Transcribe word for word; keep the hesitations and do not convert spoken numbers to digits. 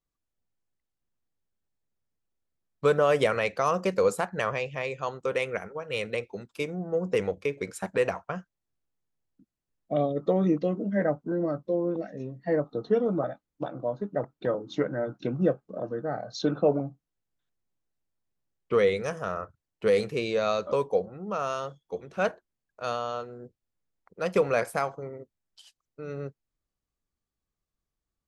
Vinh ơi, dạo này có cái tựa sách nào hay hay không? Tôi đang rảnh quá nè, đang cũng kiếm muốn tìm một cái quyển sách để đọc á. Ờ, tôi thì tôi cũng hay đọc nhưng mà tôi lại hay đọc tiểu thuyết hơn bạn ạ. Bạn có thích đọc kiểu chuyện ờ, kiếm hiệp ờ, với cả xuyên không không? Truyện á hả? Truyện thì ờ, Ờ, tôi cũng ờ, cũng thích. Ờ, nói chung là sao ừm,